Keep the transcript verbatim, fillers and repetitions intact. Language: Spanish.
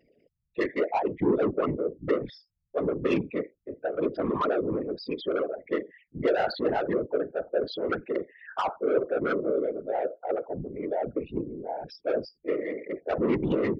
que, que ayuda cuando ves, cuando ven que están realizando mal algún ejercicio. La verdad es que gracias a Dios por estas personas que aportan algo de verdad a la comunidad de gimnastas. Eh, está muy bien